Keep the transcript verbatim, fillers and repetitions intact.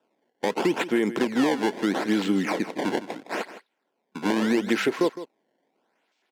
Отсутствием предлогов и связующих слов. Для нее дешифровка.